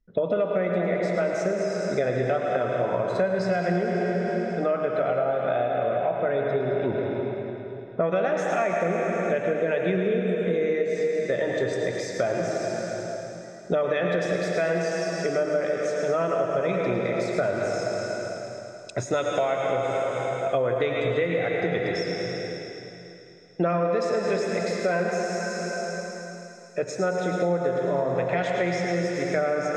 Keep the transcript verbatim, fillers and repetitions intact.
Total operating expenses, we're going to deduct them from our service revenue in order to arrive at our operating income. Now the last item that we're going to deal with is the interest expense. Now the interest expense, remember, it's a non-operating expense. It's not part of our day-to-day activities. Now this interest expense, it's not recorded on the cash basis because